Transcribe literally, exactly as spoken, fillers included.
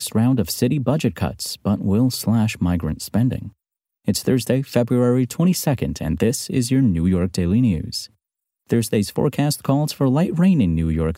next round of city budget cuts, but will slash migrant spending. It's Thursday, February twenty-second, and this is your New York Daily News. Thursday's forecast calls for light rain in New York